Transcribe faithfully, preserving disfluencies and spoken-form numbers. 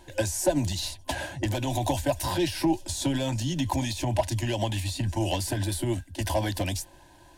samedi. Il va donc encore faire très chaud ce lundi, des conditions particulièrement difficiles pour celles et ceux qui travaillent en extérieur.